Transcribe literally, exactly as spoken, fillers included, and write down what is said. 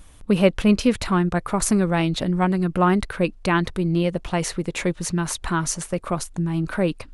We had plenty of time by crossing a range and running a blind creek down to be near the place where the troopers must pass as they crossed the main creek.